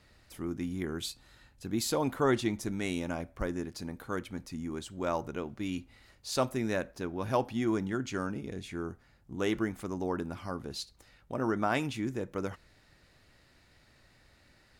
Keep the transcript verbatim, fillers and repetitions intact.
through the years to be so encouraging to me, and I pray that it's an encouragement to you as well, that it'll be something that uh, will help you in your journey as you're laboring for the Lord in the harvest. I want to remind you that Brother